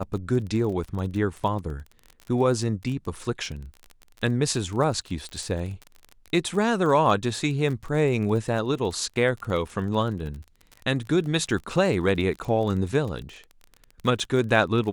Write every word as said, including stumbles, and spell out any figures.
up a good deal with my dear father, who was in deep affliction, and Missus Rusk used to say, "It's rather odd to see him praying with that little scarecrow from London, and good Mister Clay ready at call in the village. Much good that little